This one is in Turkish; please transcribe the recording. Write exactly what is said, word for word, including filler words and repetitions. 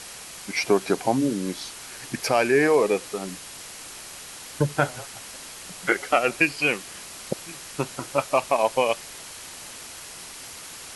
üç dört yapamıyor muyuz? İtalya'ya orası hani. Kardeşim. Ama